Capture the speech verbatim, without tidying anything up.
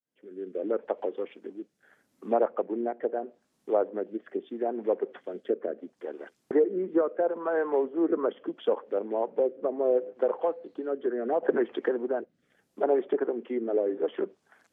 میلیون دلار تقاضا شده بود. مرا قبول نکردن و از مجلس کشیدن و به تفنگچه تهدید کردن. این زیادتر ما موضوع مشکوک ساخت در ما. باز ما درخواستی که اینا جریانات نوشته کرده بودن، من نوشته کردم که ملاحظه شد